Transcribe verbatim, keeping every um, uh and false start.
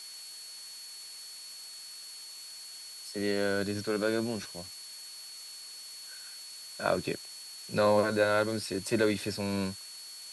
C'est euh, Les Étoiles Vagabondes, je crois. Ah, ok. Non, le dernier album, c'est tu sais, là où il fait son,